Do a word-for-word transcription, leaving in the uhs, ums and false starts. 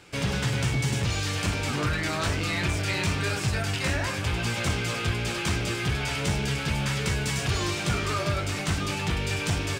Bring our hands in the circuit. Stop the road.